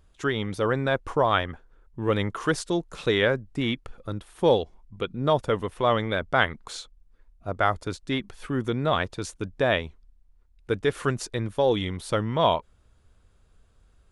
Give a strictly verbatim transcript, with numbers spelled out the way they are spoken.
Streams are in their prime, running crystal clear, deep and full, but not overflowing their banks, about as deep through the night as the day. The difference in volume so marked